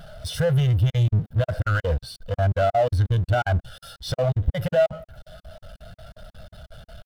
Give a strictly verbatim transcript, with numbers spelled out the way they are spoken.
trivia game that there is, and uh, always a good time. So we pick it up